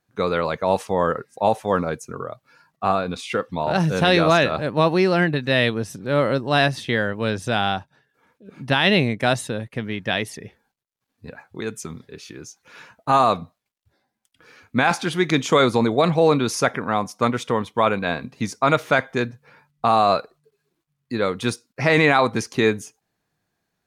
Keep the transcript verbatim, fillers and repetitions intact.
go there like all four all four nights in a row uh, in a strip mall. I'll tell you what, what we learned today was, or last year was uh, dining in Augusta can be dicey. Yeah, we had some issues. Um, Masters Week in Troy was only one hole into his second round. Thunderstorms brought an end. He's unaffected, uh, you know, just hanging out with his kids.